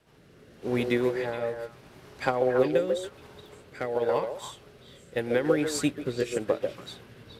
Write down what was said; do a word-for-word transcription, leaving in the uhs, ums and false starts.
We do have power windows, power locks, and memory seat position buttons.